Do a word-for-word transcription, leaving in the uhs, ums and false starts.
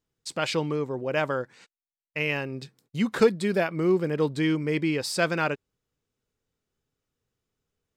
special move or whatever. And you could do that move and it'll do maybe a seven out of